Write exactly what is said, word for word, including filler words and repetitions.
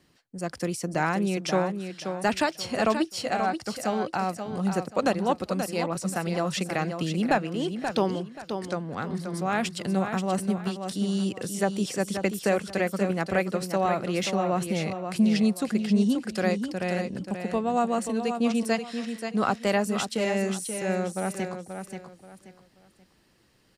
za ktorý sa dá niečo, dá niečo začať, začať robiť, robiť kto chcel a mnohým sa to podarilo, potom si aj vlastne sami ďalšie granty vybavili k tomu, k tomu, áno, zvlášť. No a vlastne Vicky za tých, za tých päťsto eur, ktoré ako keby na projekt dostala, riešila vlastne knižnicu, knihy, ktoré, ktoré pokupovala vlastne do tej knižnice. No a teraz ešte vlastne ako